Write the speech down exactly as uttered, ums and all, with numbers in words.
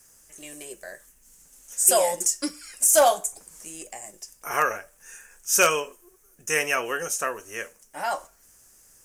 new neighbor. Sold. Sold. The end. All right. So, Danielle, we're going to start with you. Oh.